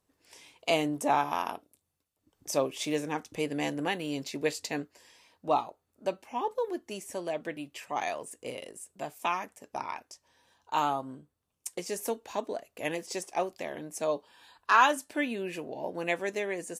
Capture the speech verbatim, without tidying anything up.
And uh, so she doesn't have to pay the man the money, and she wished him well. The problem with these celebrity trials is the fact that um, it's just so public and it's just out there. And so, as per usual, whenever there is a